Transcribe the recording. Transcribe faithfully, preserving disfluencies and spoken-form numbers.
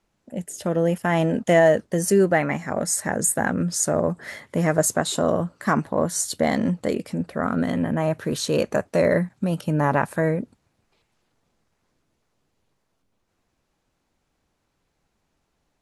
It's totally fine. The the zoo by my house has them, so they have a special compost bin that you can throw them in, and I appreciate that they're making that effort.